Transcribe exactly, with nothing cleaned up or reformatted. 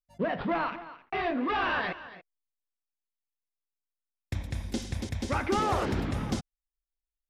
Let's rock and ride! Rock on!